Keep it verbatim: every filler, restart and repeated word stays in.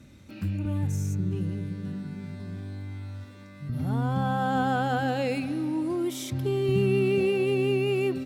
Rasmi